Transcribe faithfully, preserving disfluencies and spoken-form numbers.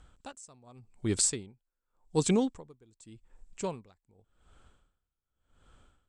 That someone, we have seen, was in all probability John Blackmore.